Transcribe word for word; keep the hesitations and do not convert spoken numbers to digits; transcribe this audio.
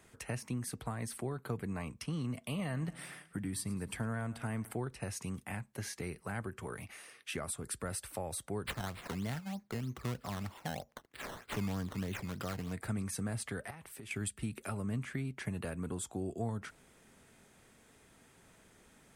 testing supplies for COVID nineteen and reducing the turnaround time for testing at the state laboratory. She also expressed fall sports have for now been put on halt. For more information regarding the coming semester at Fishers Peak Elementary, Trinidad Middle School, or